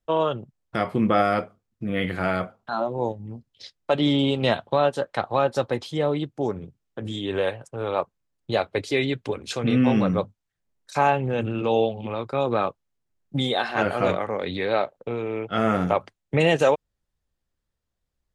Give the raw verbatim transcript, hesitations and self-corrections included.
ต้นครับคุณบาสยังไงครับครับผมพอดีเนี่ยว่าจะกะว่าจะไปเที่ยวญี่ปุ่นพอดีเลยเออแบบอยากไปเที่ยวญี่ปุ่นช่วงอืนี้เพราะเหมือนแบบมค่าเงินลงแล้วก็แบบมีอาหารอร่อยใช่ครับอร่อยเยอะอะเอออ่แบบาไม่แน่ใจว่า